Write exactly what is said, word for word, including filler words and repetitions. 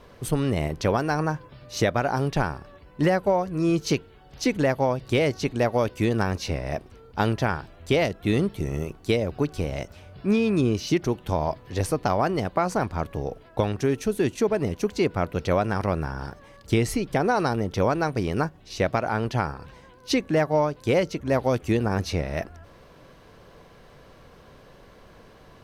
숨내 저완낭나 셰바르앙자 레고 니직 직레고 게 직레고 균낭체 앙자 게 듄듄 게 구케 니니 시죽토 레서다완네 바산파르도 공주 추수 추반네 죽지파르도 저완낭로나 게시 꺄나나네 저완낭베이나 셰바르앙자 직레고 게 직레고 균낭체